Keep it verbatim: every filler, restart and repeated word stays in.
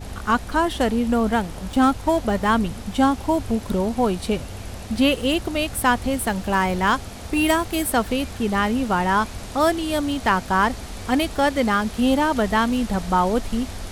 આખા શરીરનો રંગ ઝાંખો બદામી ઝાંખો ભૂખરો હોય છે, જે એકમેક સાથે સંકળાયેલા પીળા કે સફેદ કિનારીવાળા અનિયમિત આકાર અને કદના ઘેરા બદામી ધબ્બાઓથી